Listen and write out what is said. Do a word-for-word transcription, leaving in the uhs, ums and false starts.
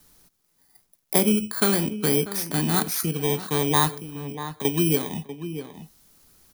Eddy current brakes are not suitable for locking a wheel.